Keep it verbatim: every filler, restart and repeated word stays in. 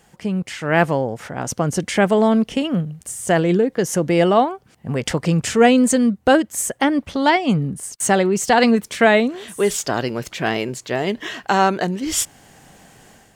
Talking travel for our sponsor Travel on King. Sally Lucas will be along. And we're talking trains and boats and planes. Sally, we're starting with trains? We're starting with trains, Jane. Um, and this